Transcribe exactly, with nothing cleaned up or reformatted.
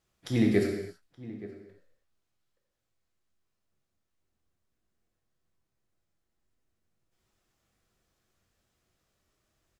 احكي لي كده.